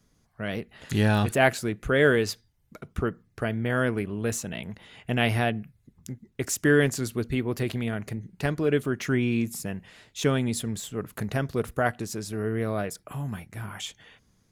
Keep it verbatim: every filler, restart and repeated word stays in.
right? Yeah. It's actually, prayer is pr- primarily listening. And I had experiences with people taking me on contemplative retreats and showing me some sort of contemplative practices where I realized, oh my gosh,